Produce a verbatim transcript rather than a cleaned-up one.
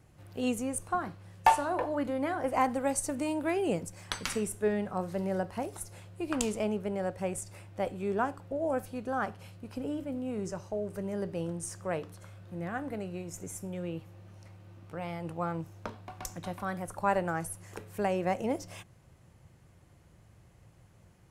Easy as pie. So all we do now is add the rest of the ingredients. A teaspoon of vanilla paste. You can use any vanilla paste that you like, or if you'd like, you can even use a whole vanilla bean scraped. Now I'm going to use this Nui brand one, which I find has quite a nice flavour in it.